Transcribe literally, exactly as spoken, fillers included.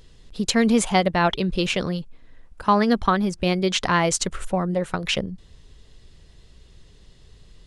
He turned his head about impatiently, calling upon his bandaged eyes to perform their function.